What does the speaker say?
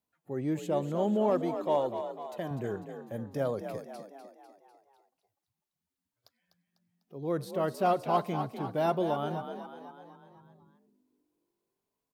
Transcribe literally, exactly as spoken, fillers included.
For you shall no more be called tender and delicate. The Lord starts out talking to Babylon